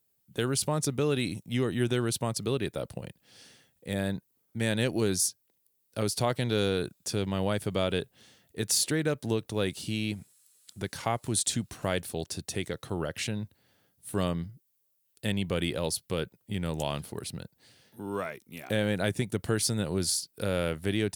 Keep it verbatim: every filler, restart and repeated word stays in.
their responsibility. You're you're their responsibility at that point. And man, it was. I was talking to to my wife about it. It straight up looked like he, the cop, was too prideful to take a correction from anybody else but, you know, law enforcement. Right. Yeah. I mean, I think the person that was uh, video